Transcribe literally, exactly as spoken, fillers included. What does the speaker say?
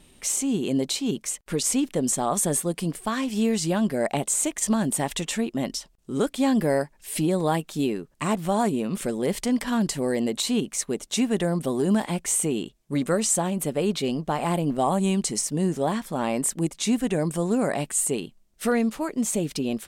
C in the cheeks perceived themselves as looking five years younger at six months after treatment. Look younger, feel like you. Add volume for lift and contour in the cheeks with Juvederm Voluma X C. Reverse signs of aging by adding volume to smooth laugh lines with Juvederm Volure X C. For important safety information,